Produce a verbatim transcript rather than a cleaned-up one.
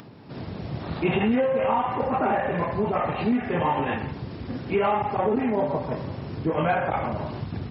इसलिए कि आपको पता है कि मकबूजा कश्मीर के मामले में ईरान का वही मौक़िफ़ है जो अमेरिका का मौक़िफ़ है।